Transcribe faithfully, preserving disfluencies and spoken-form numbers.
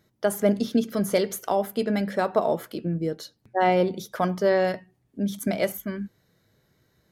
dass wenn ich nicht von selbst aufgebe, mein Körper aufgeben wird. Weil ich konnte nichts mehr essen.